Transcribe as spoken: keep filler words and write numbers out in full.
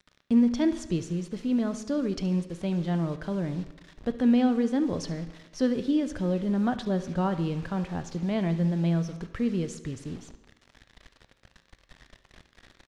In the tenth species, the female still retains the same general coloring, but the male resembles her, so that he is colored in a much less gaudy and contrasted manner than the males of the previous species.